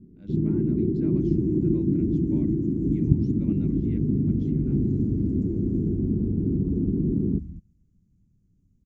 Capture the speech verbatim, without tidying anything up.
Es va analitzar l'assumpte del transport i l'ús de l'energia convencional.